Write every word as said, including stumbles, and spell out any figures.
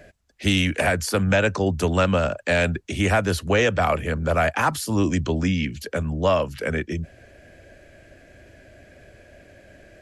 He had some medical dilemma, and he had this way about him that I absolutely believed and loved, and it, it